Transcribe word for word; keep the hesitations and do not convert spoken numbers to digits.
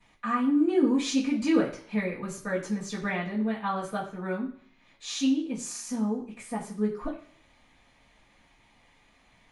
"I knew she could do it," Harriet whispered to Mister Brandon when Alice left the room. "She is so excessively quick."